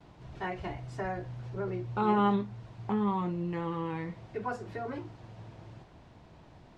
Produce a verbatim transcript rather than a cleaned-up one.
Okay, so when we... Um, oh no. It wasn't filming?